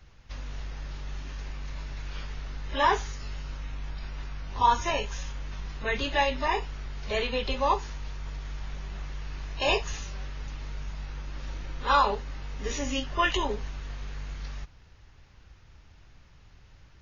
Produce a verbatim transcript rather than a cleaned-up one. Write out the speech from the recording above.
plus cos x multiplied by derivative of x. Now this is equal to